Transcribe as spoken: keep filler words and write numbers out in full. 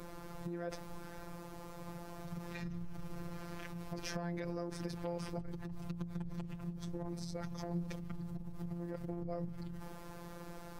You ready? I'll try and get low for this ball flipping. Just one second. We get low.